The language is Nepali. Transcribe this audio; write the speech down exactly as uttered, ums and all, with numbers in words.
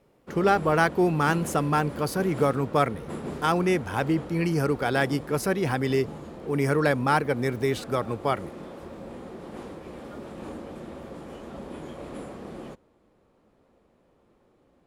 ठुला बडाको मान सम्मान कसरी गर्नुपर्ने, आउने भावी पिँढीहरूका लागि कसरी हामीले उनीहरूलाई मार्गनिर्देश गर्नुपर्ने।